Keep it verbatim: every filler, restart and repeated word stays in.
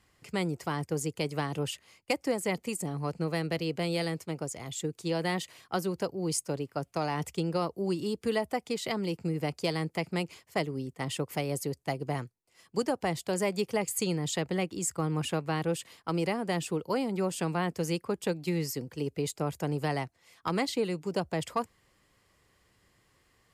Mennyit változik egy város? kétezer-tizenhat novemberében jelent meg az első kiadás, azóta új sztorikat talált Kinga, új épületek és emlékművek jelentek meg, felújítások fejeződtek be. Budapest az egyik legszínesebb, legizgalmasabb város, ami ráadásul olyan gyorsan változik, hogy csak győzzünk lépést tartani vele. A Mesélő Budapest hat